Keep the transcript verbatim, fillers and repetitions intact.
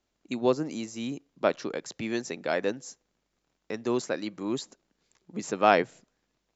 It wasn't easy, but through experience and guidance, and though slightly bruised, we survived.